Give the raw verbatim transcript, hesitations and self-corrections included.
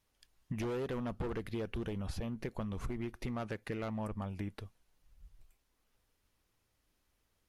Yo era una pobre criatura inocente cuando fui víctima de aquel amor maldito.